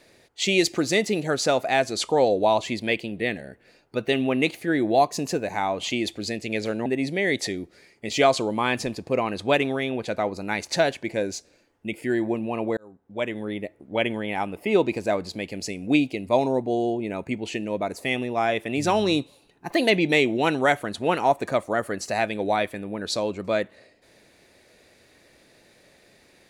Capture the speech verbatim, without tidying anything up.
She is presenting herself as a Skrull while she's making dinner. But then when Nick Fury walks into the house, she is presenting as her norm that he's married to. And she also reminds him to put on his wedding ring, which I thought was a nice touch because Nick Fury wouldn't want to wear a wedding ring, wedding ring out in the field because that would just make him seem weak and vulnerable. You know, people shouldn't know about his family life. And he's only, I think maybe made one reference, one off-the-cuff reference to having a wife in the Winter Soldier. But